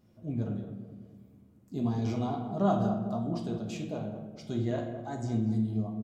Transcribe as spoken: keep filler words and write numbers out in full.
умерли. И моя жена рада тому, что я так считаю, что я один для нее.